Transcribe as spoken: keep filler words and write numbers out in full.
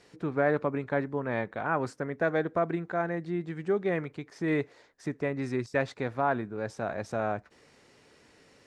Muito velho pra brincar de boneca. Ah, você também tá velho pra brincar, né, de, de videogame. O que que você, que você tem a dizer? Você acha que é válido essa, essa